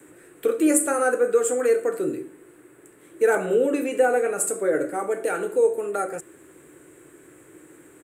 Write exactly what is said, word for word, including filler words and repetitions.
తృతీయ స్థానాధిపతి దోషం కూడా ఏర్పడుతుంది. ఇలా మూడు విధాలుగా నష్టపోయాడు. కాబట్టి అనుకోకుండా